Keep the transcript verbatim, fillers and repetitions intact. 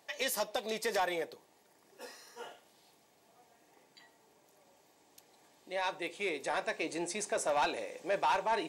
इस हद तक नीचे जा रही हैं। तो नहीं, आप देखिए, जहां तक एजेंसीज का सवाल है, मैं बार बार